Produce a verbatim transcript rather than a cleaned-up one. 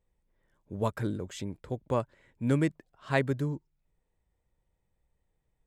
ꯋꯥꯈꯜ ꯂꯧꯁꯤꯡ ꯊꯣꯛꯄ ꯅꯨꯃꯤꯠ ꯍꯥꯏꯕꯗꯨ